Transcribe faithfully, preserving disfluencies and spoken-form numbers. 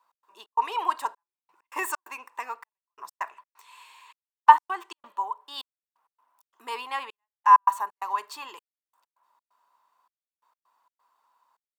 y comí mucho. Eso tengo que reconocerlo. Pasó el tiempo y me vine a vivir a Santiago de Chile.